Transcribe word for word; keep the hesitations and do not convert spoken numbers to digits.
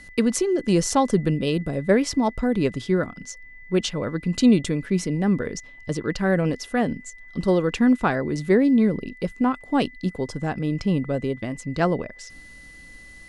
It would seem that the assault had been made by a very small party of the Hurons, which, however, continued to increase in numbers as it retired on its friends, until the return fire was very nearly, if not quite, equal to that maintained by the advancing Delawares.